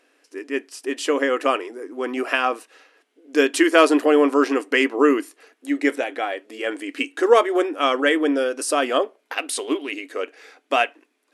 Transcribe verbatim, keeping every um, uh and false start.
It, it's it's Shohei Ohtani. When you have the two thousand twenty-one version of Babe Ruth, you give that guy the M V P. Could Robbie win, uh, Ray win the, the Cy Young? Absolutely he could. But